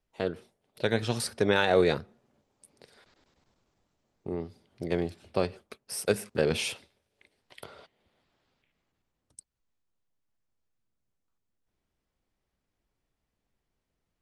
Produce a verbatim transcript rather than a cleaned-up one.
حلو. شكلك شخص اجتماعي قوي يعني. مم. جميل. طيب، اس- اسأل يا باشا.